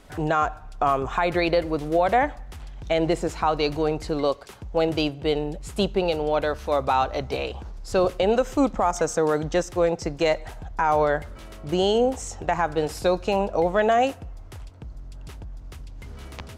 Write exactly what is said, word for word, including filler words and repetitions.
not um, hydrated with water. And this is how they're going to look when they've been steeping in water for about a day. So in the food processor, we're just going to get our beans that have been soaking overnight.